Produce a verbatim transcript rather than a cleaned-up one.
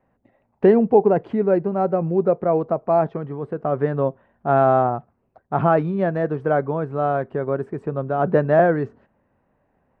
Tem um pouco daquilo, aí do nada muda pra outra parte, onde você tá vendo a, a rainha, né, dos dragões lá, que agora eu esqueci o nome dela, a Daenerys,